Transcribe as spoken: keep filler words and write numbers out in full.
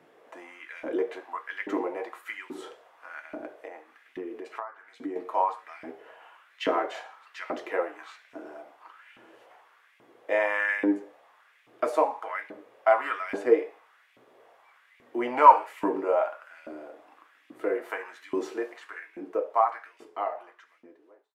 the uh, electric electromagnetic fields, uh, and the, the striding is being caused by charge charge carriers. Uh, and at some point, I realized, hey, we know from the uh, very famous dual slit experiment that particles are electromagnetic waves.